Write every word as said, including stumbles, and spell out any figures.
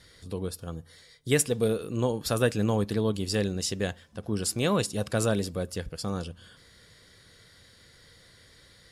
С другой стороны, если бы но, создатели новой трилогии взяли на себя такую же смелость и отказались бы от тех персонажей,